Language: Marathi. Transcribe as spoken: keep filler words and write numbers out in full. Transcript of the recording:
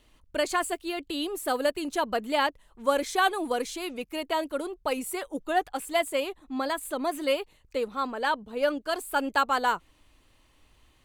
प्रशासकीय टीम सवलतींच्या बदल्यात वर्षानुवर्षे विक्रेत्यांकडून पैसे उकळत असल्याचे मला समजले तेव्हा मला भयंकर संताप आला.